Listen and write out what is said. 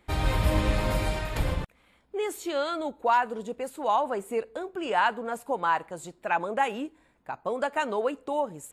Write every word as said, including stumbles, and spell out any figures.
Neste ano, o quadro de pessoal vai ser ampliado nas comarcas de Tramandaí, Capão da Canoa e Torres,